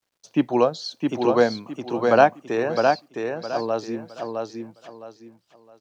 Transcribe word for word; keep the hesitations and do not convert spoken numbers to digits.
estípules, hi trobem, hi trobem bràctees, bràctees en les